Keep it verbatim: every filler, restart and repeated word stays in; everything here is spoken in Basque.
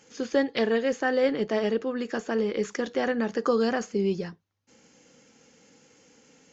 zuzen erregezaleen eta errepublikazale ezkertiarren arteko gerra zibila.